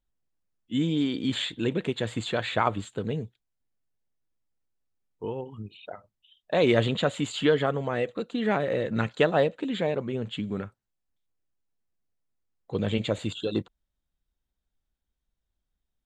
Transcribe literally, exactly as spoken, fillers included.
E, e ch- lembra que a gente assistiu a Chaves também? Porra, Chaves. É, e a gente assistia já numa época que já é. Naquela época ele já era bem antigo, né? Quando a gente assistia ali.